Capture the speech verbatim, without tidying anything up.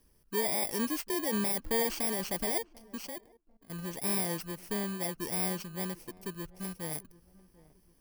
You are interested in my poor shadow satellite? He said, and his eyes were firm like the eyes of one afflicted with cataract.